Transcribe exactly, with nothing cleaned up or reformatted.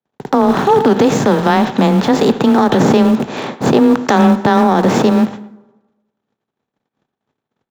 Oh, how do they survive, man? Just eating all the same same tang tang or the same